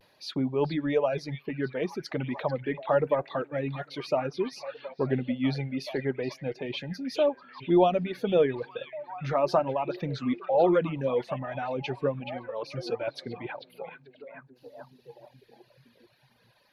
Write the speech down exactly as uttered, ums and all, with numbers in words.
So we will be realizing figured-based. It's going to become a big part of our part writing exercises. We're going to be using these figured-based notations, and so we want to be familiar with it. It draws on a lot of things we already know from our knowledge of Roman numerals, and so that's going to be helpful.